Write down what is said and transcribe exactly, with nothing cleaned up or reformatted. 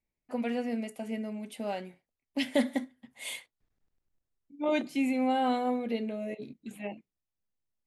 Conversación me está haciendo mucho daño. Muchísima hambre, ¿no? Del- o sea,